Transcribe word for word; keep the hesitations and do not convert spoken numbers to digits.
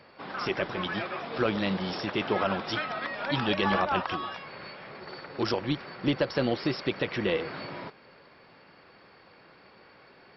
Cet après-midi, Floyd Landis était au ralenti. Il ne gagnera pas le Tour. Aujourd'hui, l'étape s'annonçait spectaculaire.